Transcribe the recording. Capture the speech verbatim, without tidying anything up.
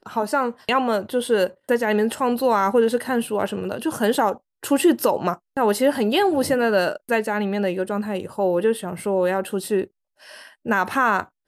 好像要么就是在家里面创作啊，或者是看书啊什么的，就很少出去走嘛。那我其实很厌恶现在的在家里面的一个状态，以后我就想说我要出去，哪怕